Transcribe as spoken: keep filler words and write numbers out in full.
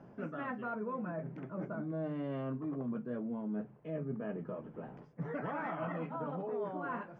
Smash Bobby Womack. Oh, sorry. Man, we went with that woman. Everybody called the claps. Wow. I mean, the whole claps.